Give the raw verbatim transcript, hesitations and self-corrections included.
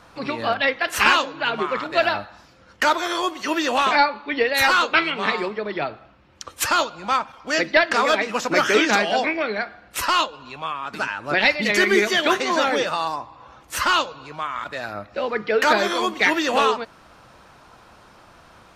Cô chú ở đây tất cả cũng làm được cô chú hết á. Cảm ơn có có bị hoa. Sao? Quý vị đây không? Bắn hai vụ cho bây giờ. Sao nhỉ mà? Mày chết rồi mày. Mày chỉ thầy tao bắn rồi hả? Sao nhỉ mà? Mày thấy cái này là gì không? Trúng rồi. Sao nhỉ mà? Tôi bên chữ thầy con cạp.